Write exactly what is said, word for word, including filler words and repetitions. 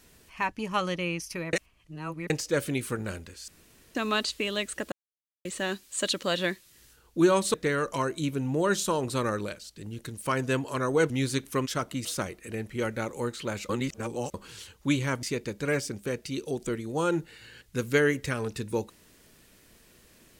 Happy holidays to everyone. Now we're... And Stephanie Fernandez. So much, Felix. Lisa, such a pleasure. We also, there are even more songs on our list, and you can find them on our web music from Chucky's site at npr.org slash onisnalo. We have Siete Tres and Feti O thirty-one, the very talented vocal.